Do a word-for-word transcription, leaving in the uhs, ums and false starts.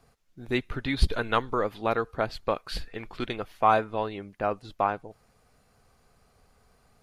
They produced a number of letterpress books, including a five-volume Doves Bible.